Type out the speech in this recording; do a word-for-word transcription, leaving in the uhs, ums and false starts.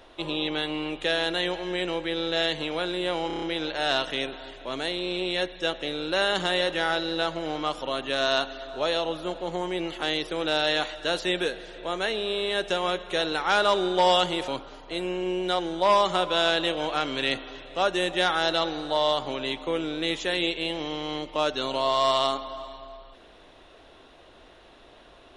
من كان يؤمن بالله واليوم الآخر ومن يتق الله يجعل له مخرجا ويرزقه من حيث لا يحتسب ومن يتوكل على الله فإن الله بالغ أمره قد جعل الله لكل شيء قدرا.